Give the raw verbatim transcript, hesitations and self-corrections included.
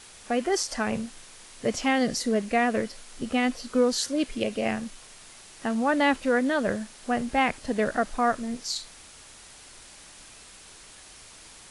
By this time the tenants who had gathered began to grow sleepy again, and one after another went back to their apartments.